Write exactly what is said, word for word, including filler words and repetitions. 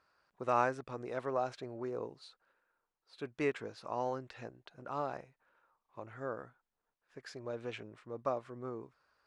With eyes upon the everlasting wheels, stood Beatrice all intent, and I, on her, fixing my vision from above removed.